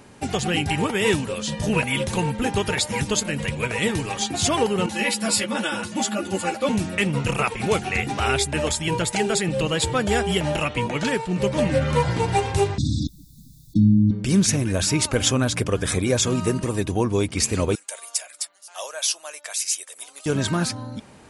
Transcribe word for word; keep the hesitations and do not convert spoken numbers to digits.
trescientos veintinueve euros. Juvenil completo trescientos setenta y nueve euros. Solo durante esta semana. Busca tu ofertón en Rapimueble. Más de doscientas tiendas en toda España y en rapimueble punto com. Piensa en las seis personas que protegerías hoy dentro de tu Volvo X C noventa Recharge. Ahora súmale casi siete mil millones más.